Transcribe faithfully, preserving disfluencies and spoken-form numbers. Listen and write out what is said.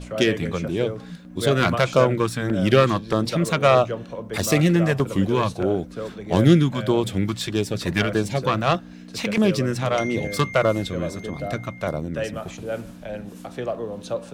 있게 된 건데요. 우선은 안타까운 것은 이러한 어떤 참사가 발생했는데도 불구하고 어느 누구도 정부 측에서 제대로 된 사과나 책임을 지는 사람이 없었다라는 점에서 좀 안타깝다라는 말씀입니다.